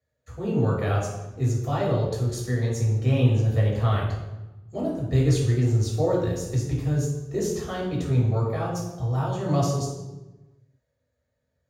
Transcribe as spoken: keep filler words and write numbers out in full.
Between workouts is vital to experiencing gains of any kind. One of the biggest reasons for this is because this time between workouts allows your muscles